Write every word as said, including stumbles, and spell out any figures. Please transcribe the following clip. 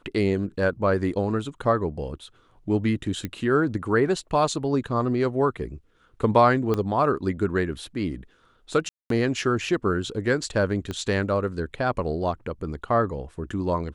aimed at by the owners of cargo boats will be to secure the greatest possible economy of working, combined with a moderately good rate of speed. Such may ensure shippers against having to stand out of their capital locked up in the cargo for too long a